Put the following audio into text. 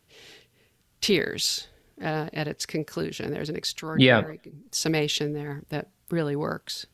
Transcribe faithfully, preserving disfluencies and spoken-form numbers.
tears uh, at its conclusion. There's an extraordinary yeah. summation there that really works.